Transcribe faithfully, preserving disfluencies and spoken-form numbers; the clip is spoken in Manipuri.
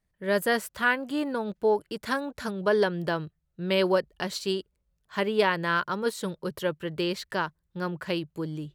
ꯔꯥꯖꯁꯊꯥꯟꯒꯤ ꯅꯣꯡꯄꯣꯛ ꯏꯊꯪ ꯊꯪꯕ ꯂꯝꯗꯝ ꯃꯦꯋꯠ ꯑꯁꯤ ꯍꯔꯤꯌꯥꯅꯥ ꯑꯃꯁꯨꯡ ꯎꯠꯇꯔ ꯄ꯭ꯔꯗꯦꯁꯀ ꯉꯝꯈꯩ ꯄꯨꯜꯂꯤ꯫